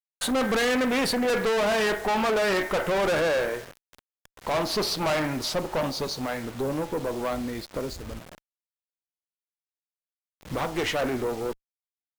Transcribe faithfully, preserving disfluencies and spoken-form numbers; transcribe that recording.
उसमें ब्रेन भी इसलिए दो है, एक कोमल है एक कठोर है। कॉन्शियस माइंड, सब कॉन्शियस माइंड, दोनों को भगवान ने इस तरह से बनाया। भाग्यशाली लोग हो,